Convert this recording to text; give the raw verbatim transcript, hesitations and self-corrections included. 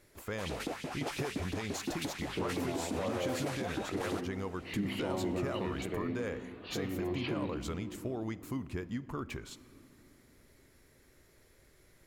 Family. Each kit contains tasty breakfasts, lunches, and dinners, averaging over two thousand calories per day. Save fifty dollars on each four-week food kit you purchase.